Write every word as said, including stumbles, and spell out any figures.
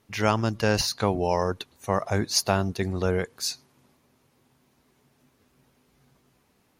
Drama Desk Award for Outstanding Lyrics.